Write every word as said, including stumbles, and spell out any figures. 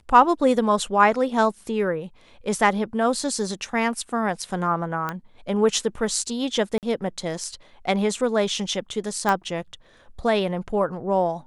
Probably the most widely held theory is that hypnosis is a transference phenomenon in which the prestige of the hypnotist and his relationship to the subject play an important role.